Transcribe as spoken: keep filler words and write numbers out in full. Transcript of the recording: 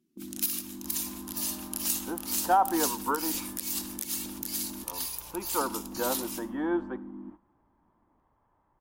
This is a copy of a British uh, Sea Service gun that they use. They